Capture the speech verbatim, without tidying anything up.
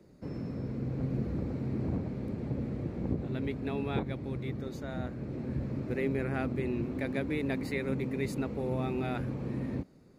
Malamig na umaga po dito sa Bremerhaven. Kagabi nag zero degrees na po ang uh,